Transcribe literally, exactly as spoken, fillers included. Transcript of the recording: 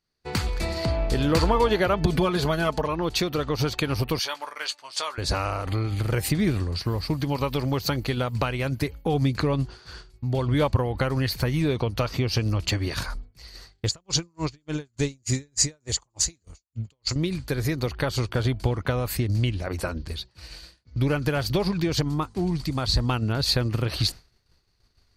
Los magos llegarán puntuales mañana por la noche. Otra cosa es que nosotros seamos responsables al recibirlos. Los últimos datos muestran que la variante Omicron volvió a provocar un estallido de contagios en Nochevieja. Estamos en unos niveles de incidencia desconocidos. dos mil trescientos casos casi por cada cien mil habitantes. Durante las dos últimas, sema- últimas semanas se han registrado